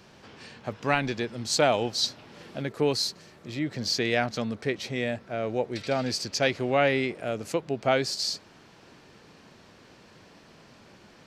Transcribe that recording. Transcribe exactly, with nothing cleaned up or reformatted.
have branded it themselves. And of course, as you can see out on the pitch here, uh, what we've done is to take away uh, the football posts